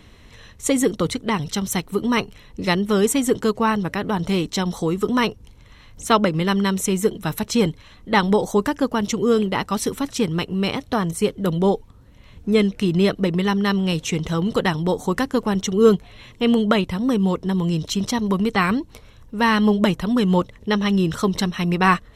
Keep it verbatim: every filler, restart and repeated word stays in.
Xây dựng tổ chức đảng trong sạch vững mạnh gắn với xây dựng cơ quan và các đoàn thể trong khối vững mạnh. Sau bảy mươi lăm năm xây dựng và phát triển, Đảng bộ khối các cơ quan trung ương đã có sự phát triển mạnh mẽ, toàn diện, đồng bộ. Nhân kỷ niệm bảy mươi lăm năm ngày truyền thống của Đảng bộ khối các cơ quan trung ương, ngày bảy tháng mười một năm một nghìn chín trăm bốn mươi tám và mùng bảy tháng mười một năm hai nghìn không trăm hai mươi ba,